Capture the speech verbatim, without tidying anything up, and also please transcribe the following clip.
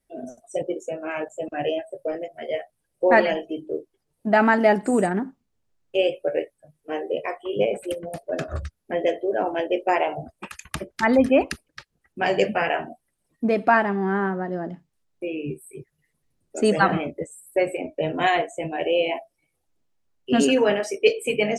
sentirse mal, se marean, se pueden desmayar por vale. la altitud. Da mal de altura, ¿no? Es correcto. Mal de, aquí le decimos, bueno, mal de altura o mal de páramo. ¿Mal de qué? Mal de páramo. De páramo, ah, vale, vale. Sí, sí. Entonces, sí, la gente se siente mal, se marea. Y no sé. bueno, si, si tiene